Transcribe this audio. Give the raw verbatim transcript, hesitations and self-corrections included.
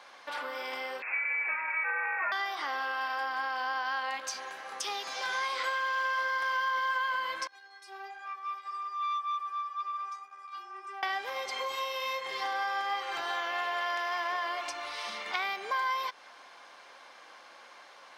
With my heart, take my heart, tell it with your heart, and my